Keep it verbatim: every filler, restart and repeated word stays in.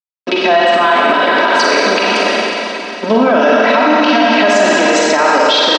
because my mother passed away from cancer. Laura, how did Camp Kesson get established?